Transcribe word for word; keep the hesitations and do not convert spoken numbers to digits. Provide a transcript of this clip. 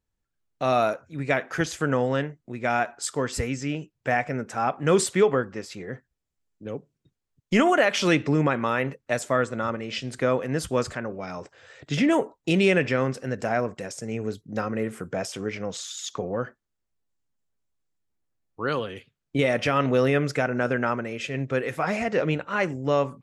Uh, we got Christopher Nolan. We got Scorsese back in the top. No Spielberg this year. Nope. You know what actually blew my mind as far as the nominations go? And this was kind of wild. Did you know Indiana Jones and the Dial of Destiny was nominated for Best Original Score? Really? Yeah, John Williams got another nomination. But if I had to, I mean, I love